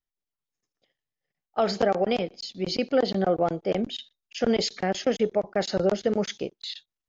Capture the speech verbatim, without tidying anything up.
Els dragonets, visibles en el bon temps, són escassos i poc caçadors de mosquits.